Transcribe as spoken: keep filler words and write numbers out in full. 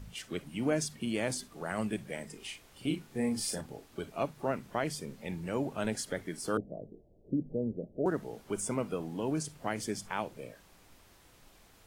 with U S P S Ground Advantage. Keep things simple with upfront pricing and no unexpected surcharges. Keep things affordable with some of the lowest prices out there.